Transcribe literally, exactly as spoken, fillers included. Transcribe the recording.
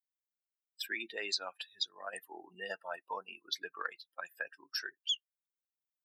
Three days after his arrival, nearby Bonny was liberated by federal troops.